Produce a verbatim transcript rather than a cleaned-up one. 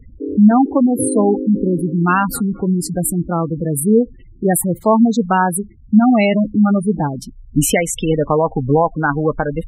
Não começou em treze de março, no comício da Central do Brasil, e as reformas de base não eram uma novidade. E se a esquerda coloca o bloco na rua para defender